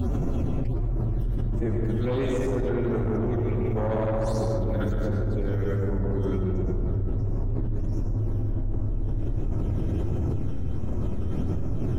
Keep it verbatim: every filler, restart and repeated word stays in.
In place of the wooden bars connected there for good.